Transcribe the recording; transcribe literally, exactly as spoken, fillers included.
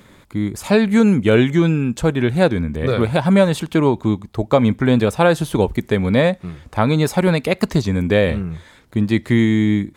그 살균, 멸균 처리를 해야 되는데 네. 하면은 실제로 그 독감 인플루엔자가 살아있을 수가 없기 때문에 음. 당연히 사료는 깨끗해지는데 음. 그 이제 그